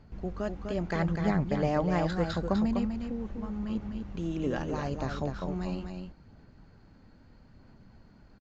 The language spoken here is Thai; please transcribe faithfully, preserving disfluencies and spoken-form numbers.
กูก็เตรียมการทุกอย่างไปแล้วไงคือเขาก็ไม่ได้พูดว่าไม่ไม่ดีหรืออะไรแต่เขาก็ไม่